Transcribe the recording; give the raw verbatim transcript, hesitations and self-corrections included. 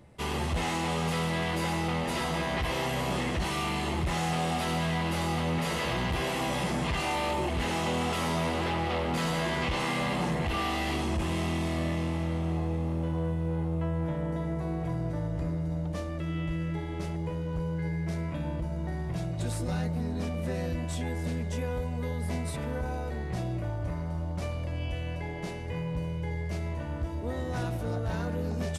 Like an adventure through jungles and scrub. Well, I fell out of the